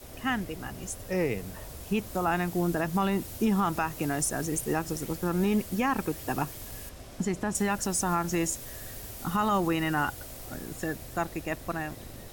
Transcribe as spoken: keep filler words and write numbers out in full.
Candymanista? En. Hittolainen kuuntele. Mä olin ihan pähkinöissään siitä jaksosta, koska se on niin järkyttävä. Siis tässä jaksossahan siis Halloweenina se Tarkki Kepponen